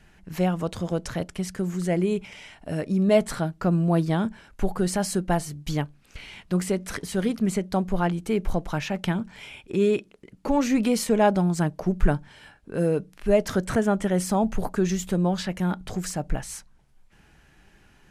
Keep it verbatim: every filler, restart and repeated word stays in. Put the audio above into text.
vers votre retraite? Qu'est-ce que vous allez euh, y mettre comme moyen pour que ça se passe bien? Donc cette, ce rythme et cette temporalité est propre à chacun. Et conjuguer cela dans un couple euh, peut être très intéressant pour que justement chacun trouve sa place.